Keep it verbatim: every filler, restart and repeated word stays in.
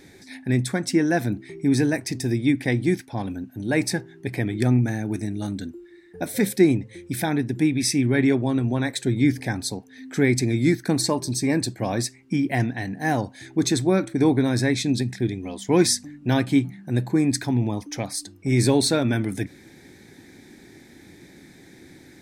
And in twenty eleven he was elected to the U K Youth Parliament and later became a young mayor within London. At fifteen, he founded the B B C Radio one and one Extra Youth Council, creating a youth consultancy enterprise, E M N L, which has worked with organisations including Rolls-Royce, Nike and the Queen's Commonwealth Trust. He is also a member of the